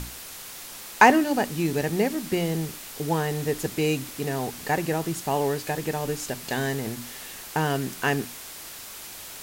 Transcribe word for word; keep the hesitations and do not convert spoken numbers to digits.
I don't know about you, but I've never been one that's a big, you know, got to get all these followers, got to get all this stuff done. And um, I'm